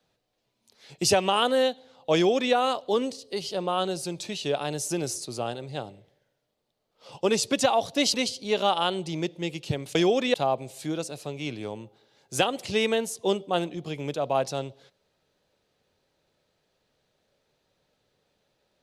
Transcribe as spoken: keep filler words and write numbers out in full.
Ich ermahne Euodia und ich ermahne Syntyche, eines Sinnes zu sein im Herrn. Und ich bitte auch dich, dich ihrer an, die mit mir gekämpft Euodia haben für das Evangelium, samt Clemens und meinen übrigen Mitarbeitern.